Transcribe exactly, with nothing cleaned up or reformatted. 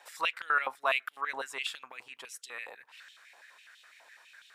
flicker of, like, realization of what he just did.